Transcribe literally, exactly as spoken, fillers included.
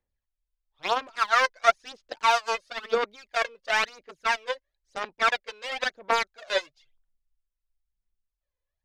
हम अहाँक अशिष्ट आ असहयोगी कर्मचारीक संग संपर्क नहि रखबाक अछि।